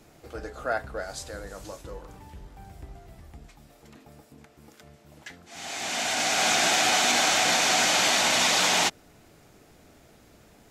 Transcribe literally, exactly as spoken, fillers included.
Play the crack grass standing up left over.